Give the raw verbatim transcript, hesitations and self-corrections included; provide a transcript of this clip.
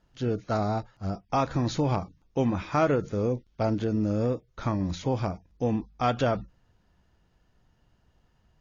这打啊阿康说哈，我们哈尔的班着呢康说哈，我们阿扎。